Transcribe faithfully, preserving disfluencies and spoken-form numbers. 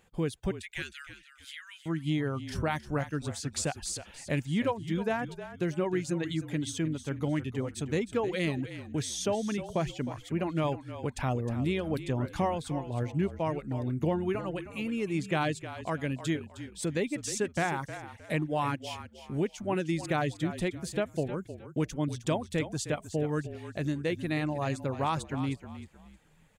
who has put together year-over-year track records of success. And if you don't do that, there's no reason that you can assume that they're going to do it. So they go in with so many question marks. We don't know what Tyler O'Neill, what Dylan Carlson, what Lars Nootbaar, what Nolan Gorman. We don't know what any of these guys are going to do. So they get to sit back and watch which one of these guys do take the step forward, which ones don't take the step forward, and then they can analyze their roster needs.